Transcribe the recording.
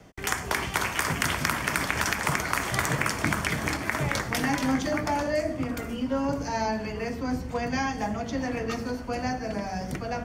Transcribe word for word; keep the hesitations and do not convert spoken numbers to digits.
Buenas noches, padres. Bienvenidos al regreso a escuela, la noche de regreso a escuela de la escuela